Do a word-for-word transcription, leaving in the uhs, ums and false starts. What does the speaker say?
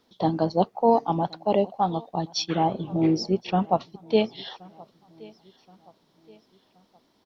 itangaza ko amatwara yo kwanga kwakira impunzi Trump afite